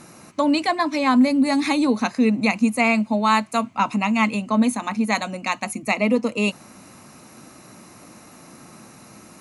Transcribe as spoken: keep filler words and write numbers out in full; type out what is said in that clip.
ตรงนี้กำลังพยายามเร่งเรื่องให้อยู่ค่ะคืออย่างที่แจ้งเพราะว่าเจ้าอ่าพนักงานเองก็ไม่สามารถที่จะดำเนินการตัดสินใจได้ด้วยตัวเอง